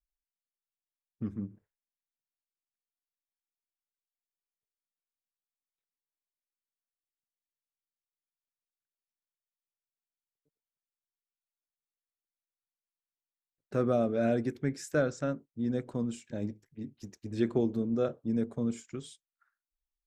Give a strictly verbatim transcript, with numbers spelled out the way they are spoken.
Hı hı. Tabii abi, eğer gitmek istersen yine konuş, yani git, git- gidecek olduğunda yine konuşuruz.